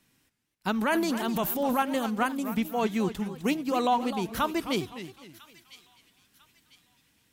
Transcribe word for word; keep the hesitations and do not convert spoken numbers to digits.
I'm running, I'm a forerunner, I'm running before you to bring you along with me. Come with me.